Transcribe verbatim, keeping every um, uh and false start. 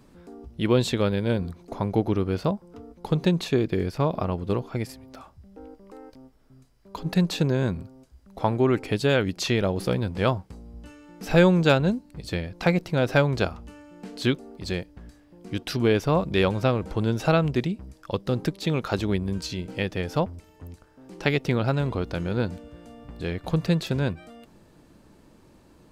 이번 시간에는 광고 그룹에서 콘텐츠에 대해서 알아보도록 하겠습니다. 콘텐츠는 광고를 게재할 위치라고 써 있는데요. 사용자는 이제 타겟팅할 사용자, 즉 이제 유튜브에서 내 영상을 보는 사람들이 어떤 특징을 가지고 있는지에 대해서 타겟팅을 하는 거였다면은 이제 콘텐츠는